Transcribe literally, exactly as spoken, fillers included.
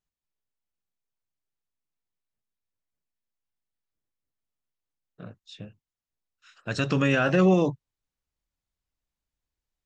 अच्छा। अच्छा, तुम्हें याद है वो